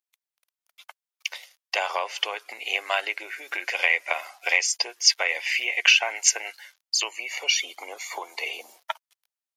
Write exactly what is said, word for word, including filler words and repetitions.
Darauf deuten ehemalige Hügelgräber, Reste zweier Viereckschanzen sowie verschiedene Funde hin.